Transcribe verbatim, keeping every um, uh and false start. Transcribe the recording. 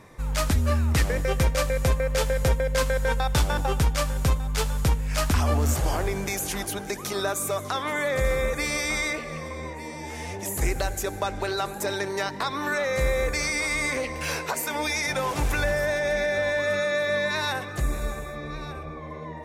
I was born in these streets with the killer, so I'm ready. You say that you're bad, well I'm telling you I'm ready. I said we don't play.